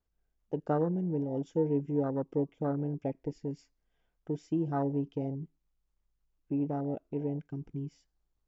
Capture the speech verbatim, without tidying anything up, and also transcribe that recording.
The government will also review our procurement practices to see how we can weed our errant companies.